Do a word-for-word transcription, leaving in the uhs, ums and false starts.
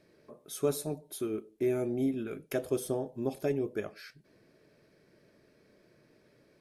soixante et un mille quatre cents Mortagne-au-Perche